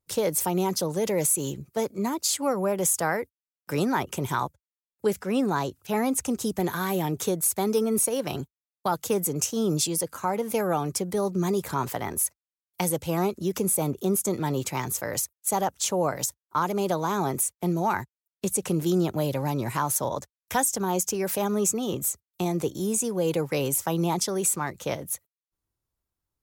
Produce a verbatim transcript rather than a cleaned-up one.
kids financial literacy, but not sure where to start? Greenlight can help. With Greenlight, parents can keep an eye on kids' spending and saving, while kids and teens use a card of their own to build money confidence. As a parent, you can send instant money transfers, set up chores, automate allowance, and more. It's a convenient way to run your household, customized to your family's needs, and the easy way to raise financially smart kids.